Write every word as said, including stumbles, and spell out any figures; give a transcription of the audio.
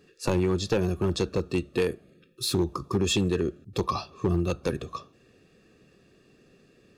採用自体がなくなっちゃったって言って、すごく苦しんでるとか不安だったりとか。